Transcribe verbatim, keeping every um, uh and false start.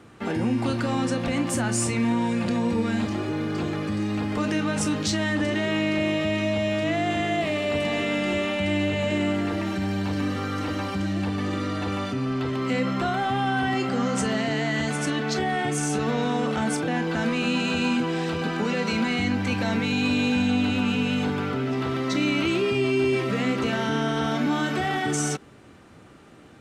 Qualunque cosa pensassimo in due poteva succedere. E poi cos'è successo? Aspettami, oppure dimenticami. Ci rivediamo adesso.